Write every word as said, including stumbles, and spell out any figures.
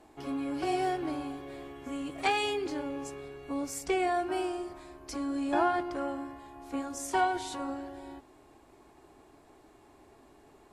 Can you hear me? The angels will steer me to your door. Feel so sure